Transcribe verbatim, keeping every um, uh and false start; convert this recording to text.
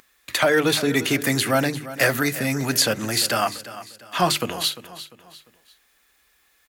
tirelessly to keep things running, everything would suddenly stop. Hospitals,